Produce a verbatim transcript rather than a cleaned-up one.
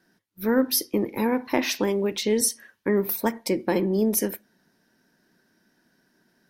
Verbs in Arapesh languages are inflected by means of